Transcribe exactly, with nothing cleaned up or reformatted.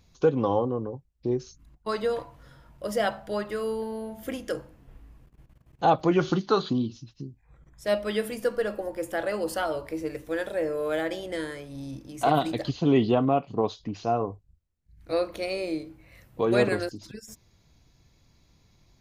Pero no, no, no. ¿Qué es? Pollo, o sea, pollo frito. Ah, pollo frito, sí, sí, sí. O sea, pollo frito, pero como que está rebozado, que se le pone alrededor harina y, y se Ah, aquí frita. se le llama rostizado. Ok. Pollo Bueno, rostizado. nosotros